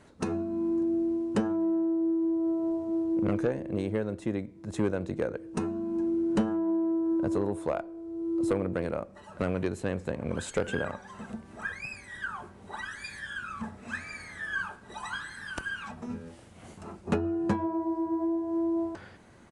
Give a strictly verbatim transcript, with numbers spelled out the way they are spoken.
Okay, and you hear them two, the two of them together. That's a little flat, so I'm going to bring it up. And I'm going to do the same thing. I'm going to stretch it out.